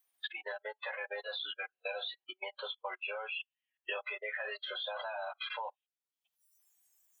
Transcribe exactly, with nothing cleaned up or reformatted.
Finalmente revela sus verdaderos sentimientos por George, lo que deja destrozada a Fogg.